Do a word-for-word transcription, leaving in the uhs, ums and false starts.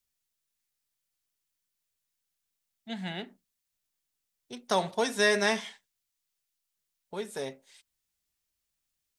Uhum. Então, pois é, né? Pois é.